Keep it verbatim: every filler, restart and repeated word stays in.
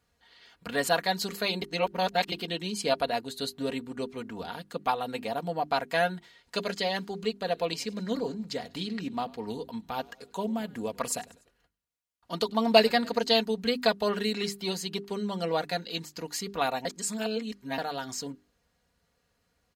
Berdasarkan survei Indikator Produk Indonesia pada Agustus dua ribu dua puluh dua, Kepala Negara memaparkan kepercayaan publik pada polisi menurun jadi lima puluh empat koma dua persen. Untuk mengembalikan kepercayaan publik, Kapolri Listio Sigit pun mengeluarkan instruksi pelarangan secara langsung